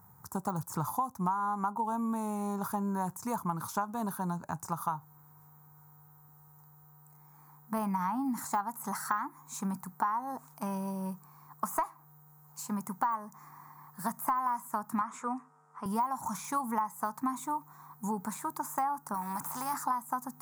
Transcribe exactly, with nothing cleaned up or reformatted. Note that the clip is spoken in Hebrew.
קצת על הצלחות, מה, מה גורם לכן להצליח? מה נחשב בעיניכן הצלחה? בעיניי נחשב הצלחה שמטופל אה, עושה, שמטופל רצה לעשות משהו, היה לו חשוב לעשות משהו, והוא פשוט עושה אותו, הוא מצליח לעשות אותו.